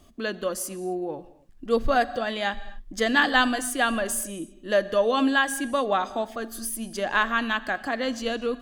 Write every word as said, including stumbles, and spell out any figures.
kple dɔ si wowɔ. Ɖoƒe etɔ̃lia, dze na le ame sia ame si le dɔ wɔm la si be wòaxɔ fetu si dze aha na kaka ɖe dzi eɖokui